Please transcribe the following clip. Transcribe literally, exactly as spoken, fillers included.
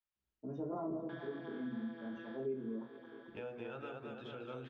انا شغال عامه فرونت اند. انت شغال ايه دلوقتي؟ يعني انا كنت شغال